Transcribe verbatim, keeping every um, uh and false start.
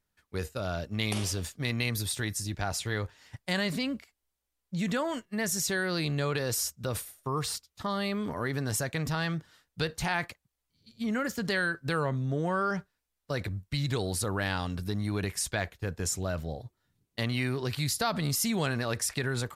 with uh, names of names of streets as you pass through. And I think you don't necessarily notice the first time or even the second time, but Tack, you notice that there there are more like beetles around than you would expect at this level. And you like you stop and you see one and it like skitters